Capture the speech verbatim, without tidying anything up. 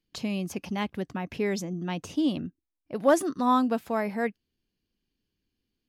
opportunity to connect with my peers and my team. It wasn't long before I heard